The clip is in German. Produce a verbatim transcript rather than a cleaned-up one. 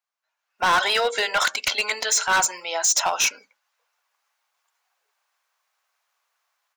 Mario will noch die Klingen des Rasenmähers tauschen.